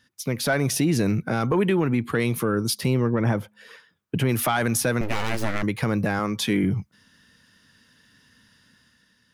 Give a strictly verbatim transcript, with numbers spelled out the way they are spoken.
it's an exciting season. Uh, but we do want to be praying for this team. We're going to have between five and seven guys that are going to be coming down to